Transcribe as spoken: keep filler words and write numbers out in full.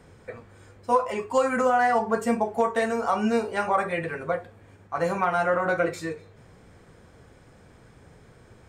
So Eelco വിടുവാണെങ്കിൽ ഒഗ്ബച്ചൻ പൊക്കോട്ടേന്ന് അന്ന് ഞാൻ കുറെ കേട്ടിട്ടുണ്ട്. ബട്ട് അദ്ദേഹം മണാലോടെ കളിച്ച്